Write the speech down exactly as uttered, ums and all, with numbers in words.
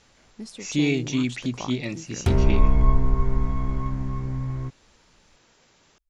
Mister C A G, P T, and C C K.